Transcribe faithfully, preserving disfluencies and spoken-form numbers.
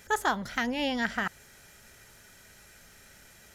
ก็สองครั้งเองอะค่ะ